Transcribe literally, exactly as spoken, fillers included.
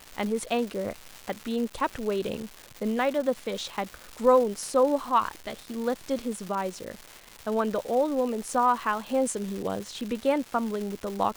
and his anger at being kept waiting, the Knight of the Fish had grown so hot that he lifted his visor, and when the old woman saw how handsome he was, she began fumbling with the lock